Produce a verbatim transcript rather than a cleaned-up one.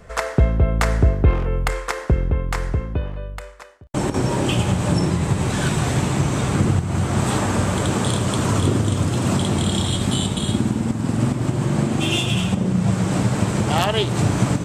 Howdy.